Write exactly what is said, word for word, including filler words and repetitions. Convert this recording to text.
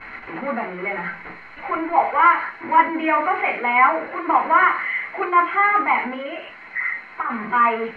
พูดแบบนี้เลยนะคุณบอกว่าวันเดียวก็เสร็จแล้วคุณบอกว่าคุณภาพแบบนี้ต่ำไป